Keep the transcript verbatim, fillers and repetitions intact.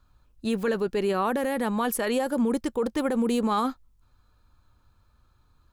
இவ்வளவு பெரிய ஆர்டர நம்மால் சரியாக முடித்து கொடுத்துவிட முடியுமா?